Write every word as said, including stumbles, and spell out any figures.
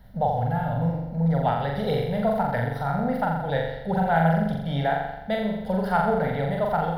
บอกหัวหน้ามึงมึงอย่าหวังเลยพี่เอกแม่งก็ฟังแต่ลูกค้าไม่ฟังกูเลยกูทำงานมาตั้งกี่ปีแล้วแม่งพอลูกค้าพูดหน่อยเดียวแม่งก็ฟัง